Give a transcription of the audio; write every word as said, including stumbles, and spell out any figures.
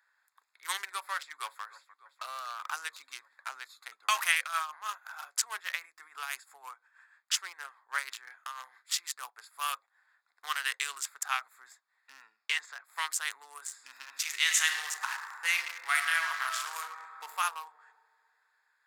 You want me to go first? You go first. Uh, I'll let you get. I'll let you take the. Okay. Uh, my uh, two hundred eighty-three likes for Trina Rager. Um, she's dope as fuck. One of the illest photographers mm. in from Saint Louis. Mm-hmm. She's in Saint Louis, I think, right now. I'm not sure, but follow